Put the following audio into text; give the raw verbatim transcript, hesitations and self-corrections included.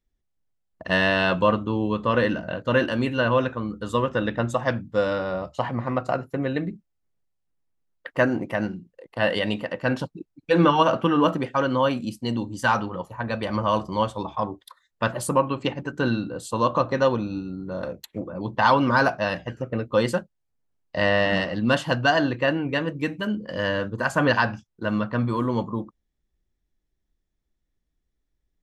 آه برضو طارق ال- طارق الامير، اللي هو اللي كان الضابط اللي كان صاحب آه صاحب محمد سعد في فيلم الليمبي. كان كان كان- يعني ك- كان شخصية في الفيلم، هو طول الوقت بيحاول ان هو يسنده ويساعده لو في حاجه بيعملها غلط ان هو يصلحها له. فتحس برضو في حته الصداقه كده وال... والتعاون معاه، لا حته كانت كويسه. آه المشهد بقى اللي كان جامد جدا آه بتاع سامي العدل لما كان بيقول له مبروك.